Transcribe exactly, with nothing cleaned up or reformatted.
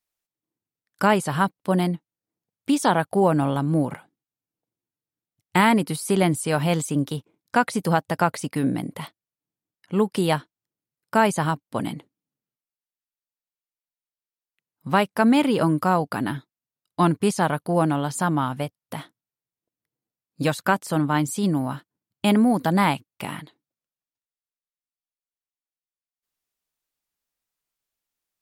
Kaisa Happonen, Pisara kuonolla mur. Äänitys Silensio Helsinki kaksituhattakaksikymmentä. Lukija Kaisa Happonen. Vaikka meri on kaukana, on pisara kuonolla samaa vettä. Jos katson vain sinua, en muuta näekään.